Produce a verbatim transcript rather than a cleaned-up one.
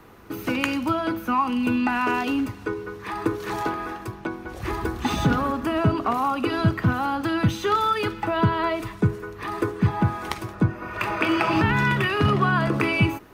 Say what's on your mind. Show them all your colors, show your pride. And no matter what they